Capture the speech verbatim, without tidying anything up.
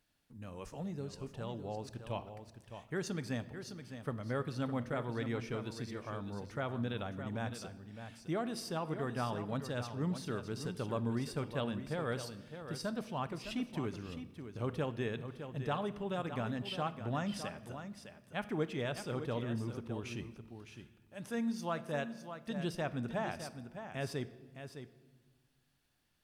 No, if only those no, hotel only those walls hotel could talk. Walls could talk. Here are some examples. Here are some examples. From America's number one travel radio show, this is your Arm World Travel Minute. I'm Rudy Maxon. The artist Salvador Dali once asked room service at the La Maurice Hotel in Paris to send a flock of sheep to his room. The hotel did, and Dali pulled out a gun and shot blanks at them, after which he asked the hotel to remove the poor sheep. And things like that didn't just happen in the past. As a as a